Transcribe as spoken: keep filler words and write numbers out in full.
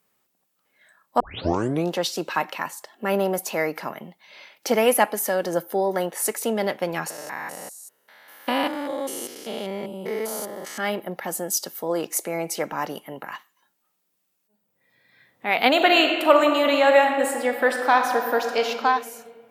Welcome to Drishti Podcast. My name is Terry Cohen. Today's episode is a full-length sixty-minute vinyasa. Time and presence to fully experience your body and breath. All right, anybody totally new to yoga? This is your first class or first-ish class?